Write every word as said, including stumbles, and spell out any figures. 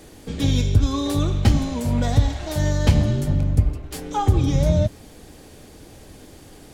Be cool, cool man. Oh yeah.